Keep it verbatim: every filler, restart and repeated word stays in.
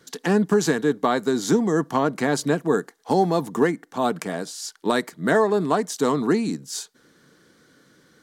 And presented by the Zoomer Podcast Network, home of great podcasts like Marilyn Lightstone Reads.